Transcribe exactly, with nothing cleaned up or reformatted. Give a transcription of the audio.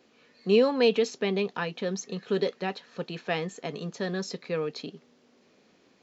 New major spending items included that for defence and internal security.